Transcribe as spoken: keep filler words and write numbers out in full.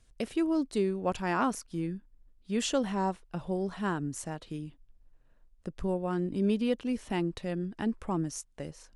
"If you will do what I ask you, you shall have a whole ham," said he. The poor one immediately thanked him and promised this.